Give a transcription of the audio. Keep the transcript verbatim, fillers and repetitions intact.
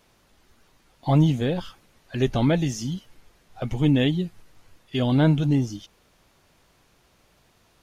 En hiver, elle est en Malaisie, à Brunei et en Indonésie.